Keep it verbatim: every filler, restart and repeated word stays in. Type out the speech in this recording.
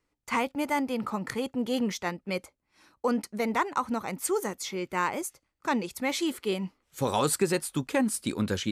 teilt mir dann den konkreten Gegenstand mit. Und wenn dann auch noch ein Zusatzschild da ist, kann nichts mehr schiefgehen. Vorausgesetzt, du kennst die unterschiedlichen